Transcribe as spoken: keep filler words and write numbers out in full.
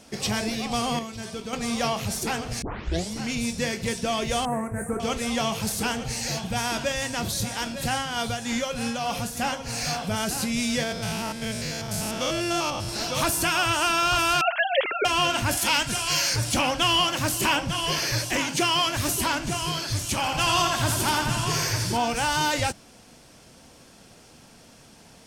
کریمان دو دنیا حسن امید گدایان دو دنیا حسن و به نفسی انت ولی الله حسن وسی حسن حسن جانان حسن ای جان حسن جانان حسن ما رأیت